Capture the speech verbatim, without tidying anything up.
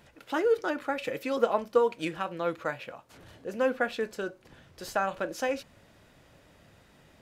Play with no pressure. If you're the underdog, you have no pressure. There's no pressure to, to stand up and say...